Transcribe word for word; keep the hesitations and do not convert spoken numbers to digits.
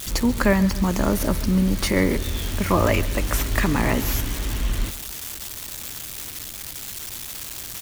Two current models of miniature Rolleiflex cameras.